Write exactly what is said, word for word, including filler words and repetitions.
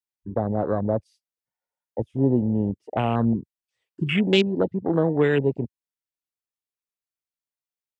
down that realm. That's that's really neat. Um, could you maybe let people know where they can